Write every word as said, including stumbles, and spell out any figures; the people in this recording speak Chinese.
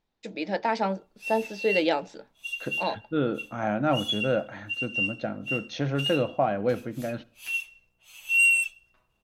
就比他大上三四岁的样子。可可哦，是，哎呀，那我觉得，哎呀，这怎么讲呢？就其实这个话呀，我也不应该